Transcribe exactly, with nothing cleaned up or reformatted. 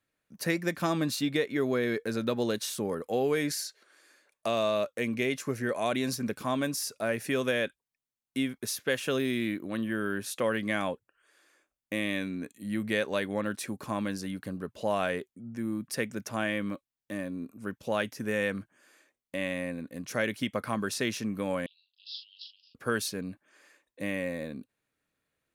take the comments you get your way as a double-edged sword. Always uh, engage with your audience in the comments. I feel that, if, especially when you're starting out and you get like one or two comments that you can reply, do take the time and reply to them and and try to keep a conversation going. Person and